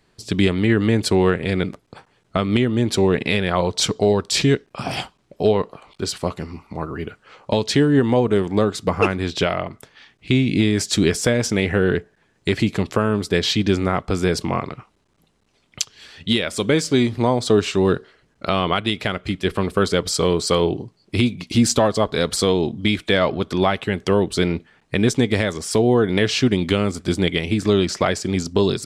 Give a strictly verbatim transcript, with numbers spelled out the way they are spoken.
to be a mere mentor and an, a mere mentor and an alter, or uh, or this fucking margarita. Ulterior motive lurks behind his job. He is to assassinate her if he confirms that she does not possess mana. Yeah, so basically, long story short, um, I did kind of peep it from the first episode. So he he starts off the episode beefed out with the lycanthropes, and and this nigga has a sword, and they're shooting guns at this nigga, and he's literally slicing these bullets